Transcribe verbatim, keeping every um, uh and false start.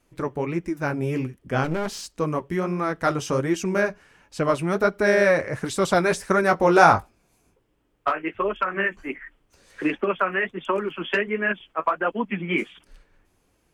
Μητροπολίτη Δανιήλ Γκάνας, τον οποίον καλωσορίζουμε. Σεβασμιότατε, Χριστός Ανέστη, χρόνια πολλά. Αληθώς Ανέστη. Χριστός Ανέστη σε όλους τους Έλληνες απανταχού της γης.